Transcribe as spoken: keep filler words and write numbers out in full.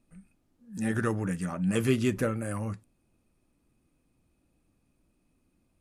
Někdo bude dělat neviditelného